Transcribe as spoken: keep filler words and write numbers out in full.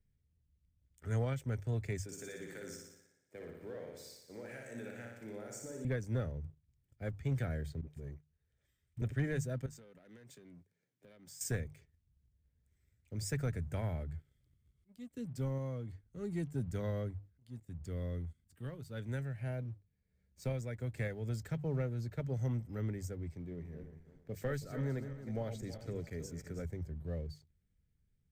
And I washed my pillowcases today because they were gross. And what ended up happening last night, you guys know, I have pink eye or something. In the previous episode, I mentioned that I'm sick. I'm sick like a dog. Get the dog. Oh, get the dog. Get the dog. It's gross. I've never had... So I was like, okay, well, there's a couple there's a couple home remedies that we can do here. But first, I'm going to wash these pillowcases because I think they're gross.